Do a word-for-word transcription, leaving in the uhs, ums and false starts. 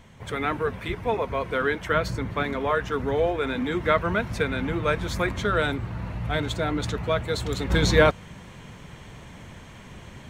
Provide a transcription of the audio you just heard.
To a number of people about their interest in playing a larger role in a new government and a new legislature, and I understand Mister Plecas was enthusiastic.